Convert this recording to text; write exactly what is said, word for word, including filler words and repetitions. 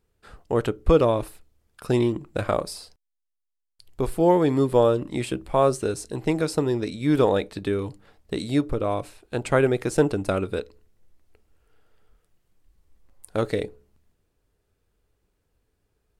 or to put off cleaning the house. Before we move on, you should pause this and think of something that you don't like to do, that you put off, and try to make a sentence out of it. Okay.